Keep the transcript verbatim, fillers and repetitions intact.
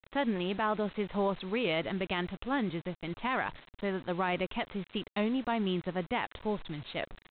Suddenly, Baldos's horse reared and began to plunge as if in terror, so that the rider kept his seat only by means of adept horsemanship.